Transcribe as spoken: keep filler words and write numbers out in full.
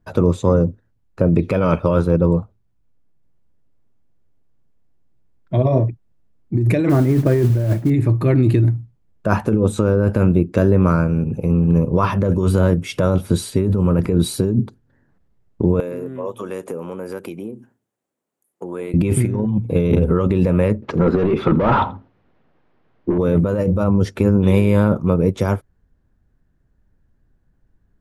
تحت الوصاية، كان بيتكلم عن الحوار زي ده برضه. اه، بيتكلم عن ايه؟ طيب احكي لي، فكرني كده. تحت الوصاية ده كان بيتكلم عن إن واحدة جوزها بيشتغل في الصيد ومراكب الصيد، امم. ومراته اللي هي تبقى منى زكي دي. وجه في امم. يوم آه، الراجل ده مات غرق في البحر. وبدأت بقى المشكلة إن هي ما بقتش عارفة